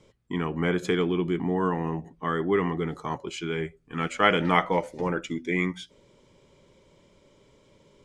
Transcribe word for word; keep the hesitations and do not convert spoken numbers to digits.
you know, meditate a little bit more on, all right, what am I going to accomplish today? And I try to knock off one or two things.